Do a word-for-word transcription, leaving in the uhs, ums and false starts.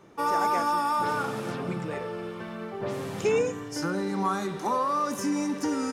I got you. A week later. Keith?